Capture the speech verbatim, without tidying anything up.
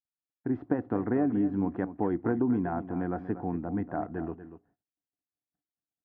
rispetto al realismo che ha poi predominato nella seconda metà dell'Ottocento.